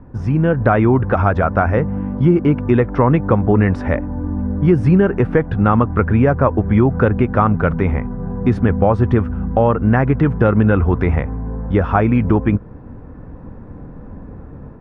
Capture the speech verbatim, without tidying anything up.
Zener diode कहा जाता है। यह एक इलेक्ट्रॉनिक कंपोनेंट्स है। ये जीनर इफेक्ट नामक प्रक्रिया का उपयोग करके काम करते हैं। इसमें पॉजिटिव और नेगेटिव टर्मिनल होते हैं। यह हाईली डोपिंग